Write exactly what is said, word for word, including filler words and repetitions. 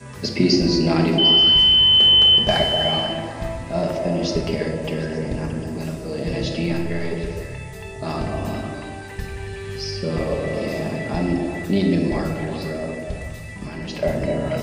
This piece is not even the background. Uh, finish the character, and I'm gonna put N S G under it. Um, so yeah, I need new markers. Uh, mine are starting to run.